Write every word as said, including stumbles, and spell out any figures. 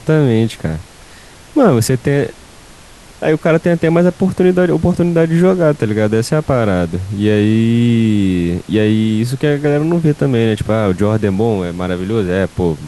Exatamente, cara. Mano, você tem. Aí o cara tem até mais oportunidade, oportunidade de jogar, tá ligado? Essa é a parada. E aí. E aí, isso que a galera não vê também, né? Tipo, ah, o Jordan é bom, é maravilhoso. É, pô,